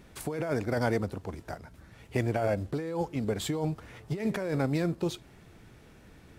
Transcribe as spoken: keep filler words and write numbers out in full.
fuera del gran área metropolitana. Generará empleo, inversión y encadenamientos